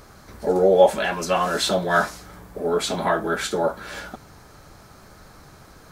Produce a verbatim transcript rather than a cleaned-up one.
or roll off of Amazon or somewhere, or some hardware store.